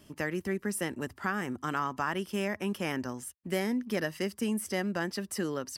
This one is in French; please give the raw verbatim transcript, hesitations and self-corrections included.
thirty-three percent with Prime on all body care and candles. Then get a fifteen stem bunch of tulips